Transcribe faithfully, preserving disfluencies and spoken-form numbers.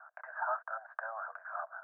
It is half done still, Holy Father.